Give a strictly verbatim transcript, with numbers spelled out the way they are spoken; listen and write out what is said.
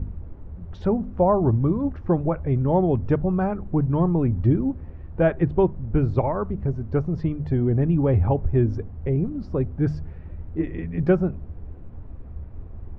so far removed from what a normal diplomat would normally do that it's both bizarre because it doesn't seem to in any way help his aims. Like this, it, it doesn't